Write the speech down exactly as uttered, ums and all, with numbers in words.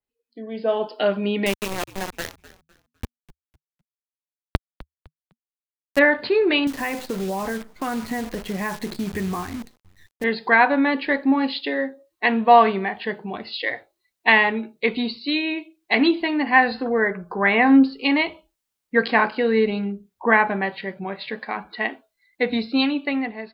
the result of me making up numbers. There are two main types of water content that you have to keep in mind. There's gravimetric moisture and volumetric moisture. And if you see anything that has the word grams in it, you're calculating gravimetric moisture content. If you see anything that has